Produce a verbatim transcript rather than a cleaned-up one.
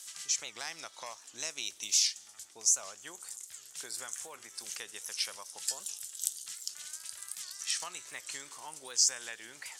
És még lime-nak a levét is hozzáadjuk. Közben fordítunk egyetet sevapopon. És van itt nekünk angol zellerünk,